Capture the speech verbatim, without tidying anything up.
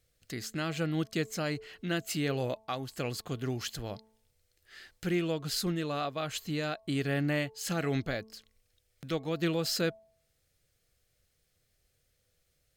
te snažan utjecaj na cijelo australsko društvo. Prilog Sunila Avaštija i Rene Sarumpet. Dogodilo se